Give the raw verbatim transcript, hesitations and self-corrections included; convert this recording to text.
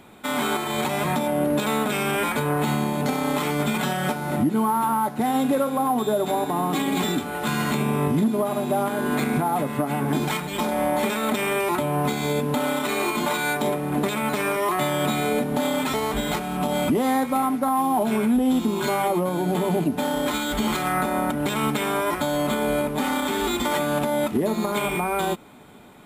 You know I can't get along with that woman. You know I done got tired of trying. Yes, I'm gonna leave tomorrow. If my mind